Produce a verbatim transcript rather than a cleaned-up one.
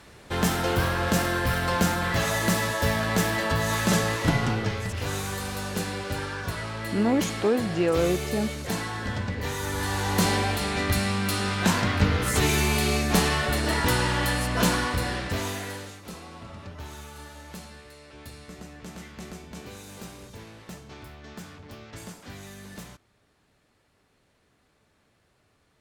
Ну и что сделаете?